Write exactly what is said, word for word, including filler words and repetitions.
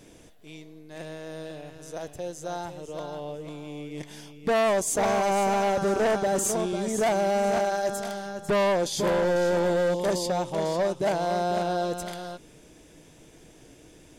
این نهضت زهرایی با صبر و بصیرت، با شوق شهادت